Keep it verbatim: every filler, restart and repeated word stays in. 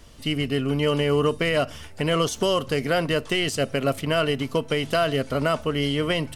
dell'Unione Europea. E nello sport grande attesa per la finale di Coppa Italia tra Napoli e Juventus.